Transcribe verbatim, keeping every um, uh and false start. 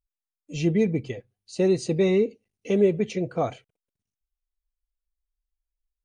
Ji bîr bike serê sibehê em ê biçin kar.